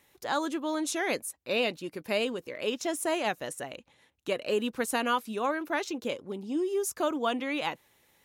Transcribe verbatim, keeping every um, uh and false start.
eligible insurance, and you could pay with your H S A F S A. Get eighty percent off your impression kit when you use code WONDERY at